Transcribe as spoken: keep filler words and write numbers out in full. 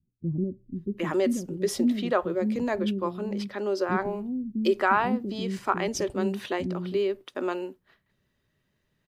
Wir haben jetzt ein bisschen viel auch über Kinder gesprochen. Ich kann nur sagen, egal wie vereinzelt man vielleicht auch lebt, wenn man